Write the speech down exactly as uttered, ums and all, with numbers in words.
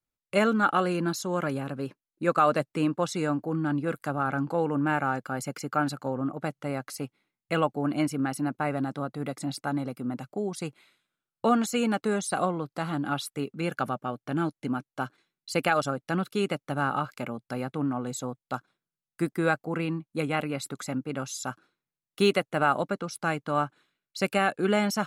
Elna-Aliina Suorajärvi, joka otettiin Posion kunnan Jyrkkävaaran koulun määräaikaiseksi kansakoulun opettajaksi elokuun ensimmäisenä päivänä tuhatyhdeksänsataaneljäkymmentäkuusi, on siinä työssä ollut tähän asti virkavapautta nauttimatta sekä osoittanut kiitettävää ahkeruutta ja tunnollisuutta, kykyä kurin ja järjestyksen pidossa, kiitettävää opetustaitoa sekä yleensä